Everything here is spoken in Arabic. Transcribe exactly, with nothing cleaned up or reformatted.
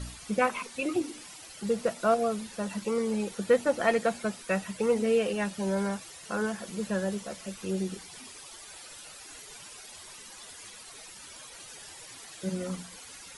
بتاعة حكيمي. بتا... اه بتاعة حكيمي اللي هي كنت لسه اسألك اصلا بتاعة حكيمي اللي هي ايه، عشان انا انا حد شغالي بتاعة حكيمي دي. مم.